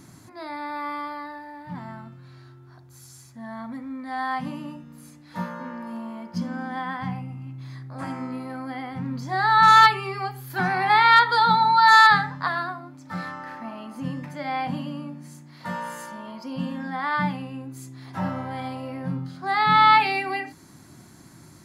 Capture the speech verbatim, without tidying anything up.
Now, hot summer nights, mid-July, when you and I were forever wild. Crazy days, city lights, the way you play with